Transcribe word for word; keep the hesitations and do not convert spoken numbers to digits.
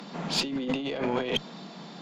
C V D M O H